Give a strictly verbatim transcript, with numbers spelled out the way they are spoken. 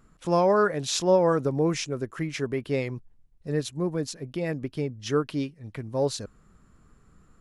Slower and slower the motion of the creature became, and its movements again became jerky and convulsive.